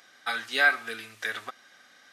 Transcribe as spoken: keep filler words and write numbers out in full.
Al llarg de l'interval